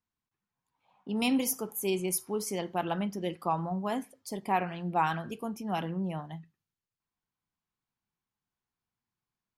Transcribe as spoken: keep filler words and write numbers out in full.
I membri scozzesi espulsi dal Parlamento del Commonwealth cercarono invano di continuare l'unione.